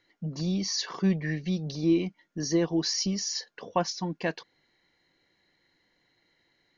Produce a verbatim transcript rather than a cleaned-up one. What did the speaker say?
dix rue du Viguier, zéro six, trois cent quatre-vingts